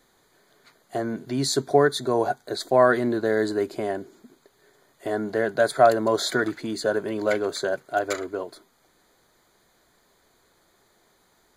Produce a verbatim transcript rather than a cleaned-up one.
And these supports go as far into there as they can. And that's probably the most sturdy piece out of any Lego set I've ever built.